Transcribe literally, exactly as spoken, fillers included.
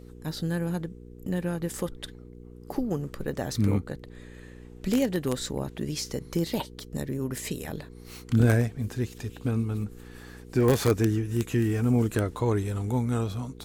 Alltså när du hade, när du hade fått korn på det där språket, mm. blev det då så att du visste direkt när du gjorde fel? Nej, inte riktigt. Men, men det var så att det gick ju igenom olika kargenomgångar och sånt.